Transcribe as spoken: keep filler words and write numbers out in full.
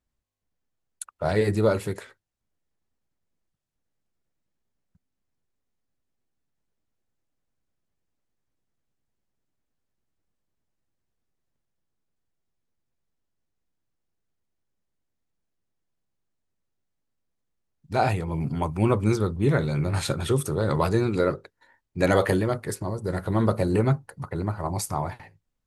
فهي دي بقى الفكرة. لا هي م- مضمونة بنسبة كبيرة، لأن أنا أنا شفت بقى. وبعدين ده أنا ده أنا بكلمك، اسمع بس، ده أنا كمان بكلمك بكلمك على مصنع واحد.